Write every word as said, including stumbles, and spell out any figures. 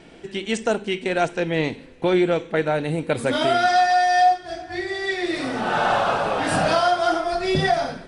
कि इस तरक्की के रास्ते में कोई रोक पैदा नहीं कर सकती।